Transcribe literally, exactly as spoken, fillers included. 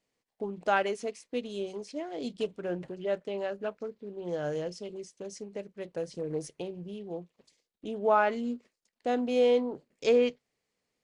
juntar esa experiencia y que pronto ya tengas la oportunidad de hacer estas interpretaciones en vivo. Igual también eh,